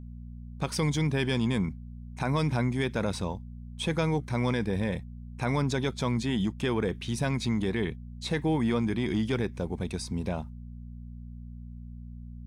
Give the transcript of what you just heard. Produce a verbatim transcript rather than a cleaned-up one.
박성준 대변인은 당헌 당규에 따라서 최강욱 당원에 대해 당원 자격 정지 육 개월의 비상징계를 최고위원들이 의결했다고 밝혔습니다.